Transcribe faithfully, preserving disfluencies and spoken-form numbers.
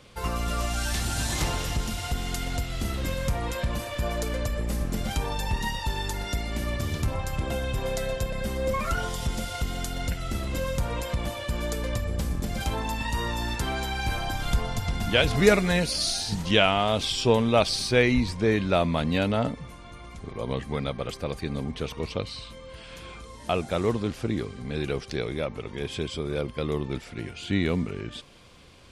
Ya es viernes, ya son las seis de la mañana, la más buena para estar haciendo muchas cosas, al calor del frío. Y me dirá usted, oiga, ¿pero qué es eso de al calor del frío? Sí, hombre, es